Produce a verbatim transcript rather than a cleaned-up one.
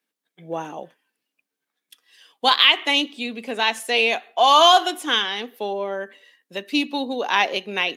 Wow. Well, I thank you because I say it all the time for the people who I ignite